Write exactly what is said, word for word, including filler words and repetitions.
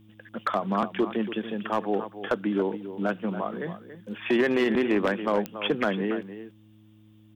အခါမှာကြိုတင်ပြင်ဆင်ထားဖို့ထပ်ပြီးတော့လမ်းညွှန်ပါတယ်စီရနေလေးလေးပိုင်းတော့ဖြစ်နိုင်တယ်